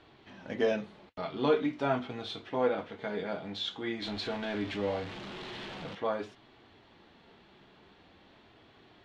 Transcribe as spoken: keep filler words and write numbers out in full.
Again, uh, lightly dampen the supplied applicator and squeeze until nearly dry. Apply